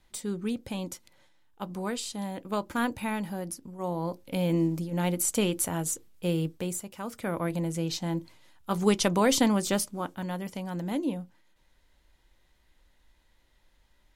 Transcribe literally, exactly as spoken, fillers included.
to repaint abortion, well, Planned Parenthood's role in the United States as a basic healthcare organization, of which abortion was just one, another thing on the menu.